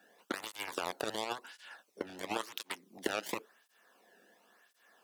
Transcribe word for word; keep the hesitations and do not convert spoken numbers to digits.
prírodných zákonov. Nemôžu to byť ďalšie